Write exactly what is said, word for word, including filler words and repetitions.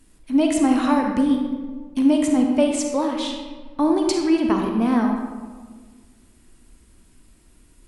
It makes my heart beat. It makes my face flush, only to read about it now.